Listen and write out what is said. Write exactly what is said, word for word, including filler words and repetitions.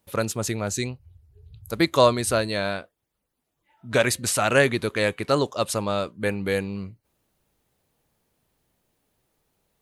preference masing-masing. Tapi kalau misalnya garis besarnya gitu, kayak kita look up sama band-band